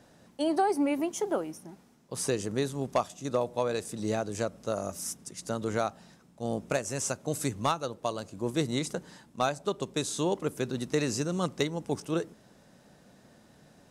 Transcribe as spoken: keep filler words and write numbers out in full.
Em dois mil e vinte e dois, né? Ou seja, mesmo o partido ao qual ela é filiado já está estando já com presença confirmada no palanque governista, mas o doutor Pessoa, o prefeito de Teresina, mantém uma postura